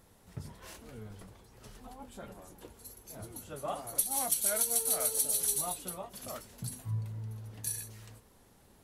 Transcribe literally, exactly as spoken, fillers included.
Mała przerwa. Nie. Przerwa? Mała przerwa, tak, tak. Mała przerwa? Tak.